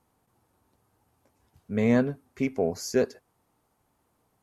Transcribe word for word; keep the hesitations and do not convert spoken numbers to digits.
Man, people sit